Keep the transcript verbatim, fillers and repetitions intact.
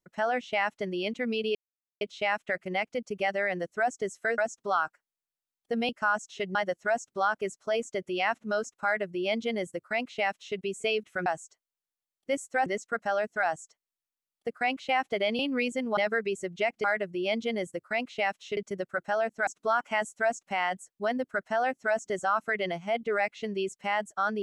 propeller shaft and the intermediate shaft are connected together and the thrust is for thrust block. The main cost should be the thrust block is placed at the aftmost part of the engine as the crankshaft should be saved from thrust. This thrust, this propeller thrust. The crankshaft at any reason will never be subjected part of the engine as the crankshaft should to the propeller thrust block has thrust pads. When the propeller thrust is offered in a head direction, these pads on the